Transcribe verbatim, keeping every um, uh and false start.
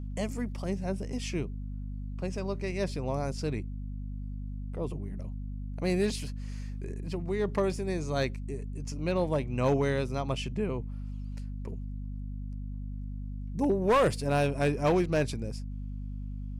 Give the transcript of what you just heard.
Every place has an issue. Place I look at yesterday, Long Island City. Girl's a weirdo. I mean, it's just, it's a weird person. Is like it's in the middle of like nowhere. There's not much to do. Boom. The worst, and I I always mention this.